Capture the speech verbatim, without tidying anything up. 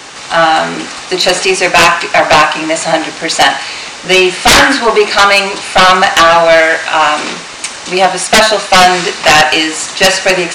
Um, the trustees are, back, are backing this one hundred percent. The funds will be coming from our, um, we have a special fund that is just for the